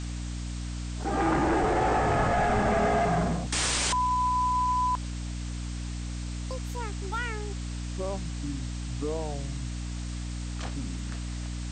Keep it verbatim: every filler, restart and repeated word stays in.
Something's down.